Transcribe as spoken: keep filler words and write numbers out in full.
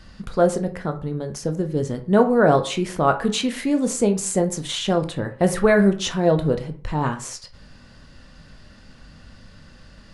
pleasant accompaniments of the visit. Nowhere else, she thought, could she feel the same sense of shelter as where her childhood had passed.